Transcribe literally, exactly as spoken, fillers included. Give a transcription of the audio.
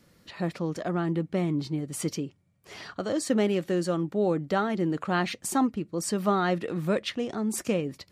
hurtled around a bend near the city. Although so many of those on board died in the crash, some people survived virtually unscathed.